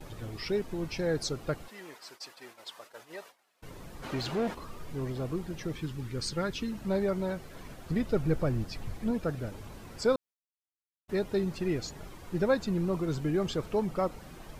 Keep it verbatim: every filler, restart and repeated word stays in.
для ушей получается. Тактильных соцсетей у нас пока нет. Facebook, я уже забыл для чего, Facebook для срачей, наверное. Twitter для политики, ну и так далее. В целом это интересно. И давайте немного разберемся в том, как